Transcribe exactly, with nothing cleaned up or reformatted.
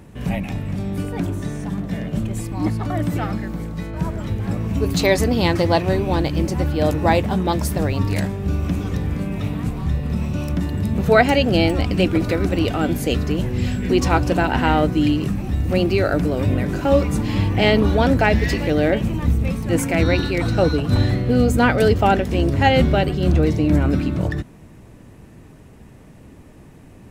I know. It's like a soccer, like a small soccer, soccer field. With chairs in hand, they led everyone into the field right amongst the reindeer. Before heading in, they briefed everybody on safety. We talked about how the reindeer are blowing their coats, and one guy in particular, this guy right here, Toby, who's not really fond of being petted, but he enjoys being around the people.